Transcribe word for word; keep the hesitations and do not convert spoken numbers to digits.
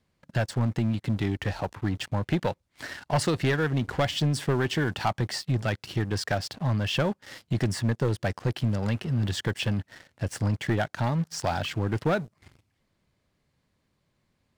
that's one thing you can do to help reach more people. Also, if you ever have any questions for Richard or topics you'd like to hear discussed on the show, you can submit those by clicking the link in the description. That's linktree.com slash wordwithweb.